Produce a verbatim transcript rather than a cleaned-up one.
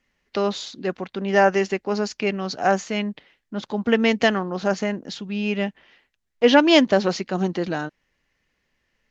de oportunidades, de cosas que nos hacen, nos complementan o nos hacen subir herramientas, básicamente es la,